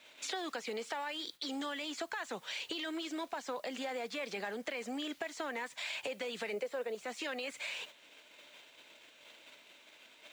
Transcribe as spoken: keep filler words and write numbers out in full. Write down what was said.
ministro de Educación estaba ahí y no le hizo caso. Y lo mismo pasó el día de ayer. Llegaron tres mil personas eh, de diferentes organizaciones.